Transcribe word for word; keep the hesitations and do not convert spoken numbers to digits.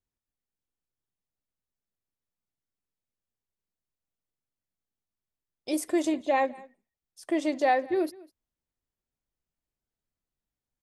Et ce que j'ai déjà, ce que j'ai déjà vu aussi,